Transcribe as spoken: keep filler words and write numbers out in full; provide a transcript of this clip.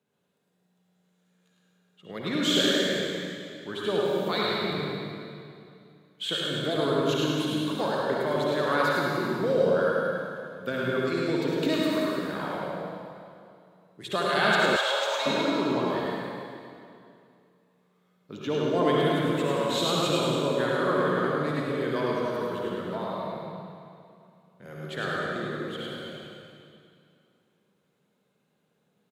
So when you say we're still fighting certain veterans groups in court because they are asking for more than we're able to give right now, we start to ask ourselves, what are you doing? As Joe Warmington from the Toronto Sun said on the program earlier, one hundred eighty billion dollars worth was given to Bob and the charity he represents.